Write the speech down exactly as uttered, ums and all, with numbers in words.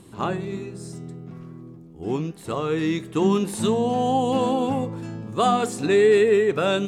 heißt und zeigt uns so, was Leben